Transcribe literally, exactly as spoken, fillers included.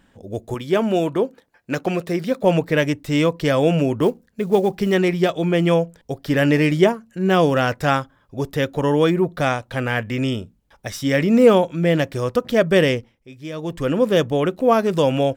gũkũria mũndũ na kũmũteithia kwamũkĩra gĩtĩo kĩa ũmũndũ nĩguo gũkinyanĩria ũmenyo, ũkiranĩrĩria na ũrata gũtekũrorwo iruka kana ndini. Aciari nĩo mena kĩhoto kĩa mbere gĩa gũtua nĩ mũthemba ũrĩkũ wa gĩthomo